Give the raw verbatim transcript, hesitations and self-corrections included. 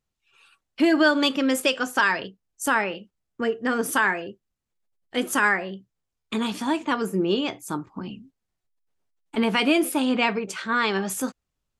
Who will make a mistake? Oh, sorry. Sorry. Wait, no, sorry. It's sorry. And I feel like that was me at some point. And if I didn't say it every time, I was still